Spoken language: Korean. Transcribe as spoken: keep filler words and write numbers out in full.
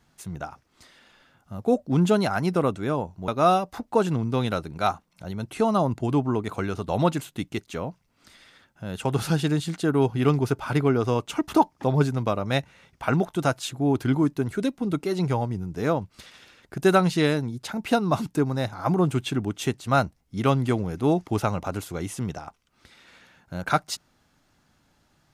있습니다. 꼭 운전이 아니더라도요. 뭐가 푹 꺼진 운동이라든가 아니면 튀어나온 보도블록에 걸려서 넘어질 수도 있겠죠. 저도 사실은 실제로 이런 곳에 발이 걸려서 철푸덕 넘어지는 바람에 발목도 다치고 들고 있던 휴대폰도 깨진 경험이 있는데요. 그때 당시엔 이 창피한 마음 때문에 아무런 조치를 못 취했지만 이런 경우에도 보상을 받을 수가 있습니다. 각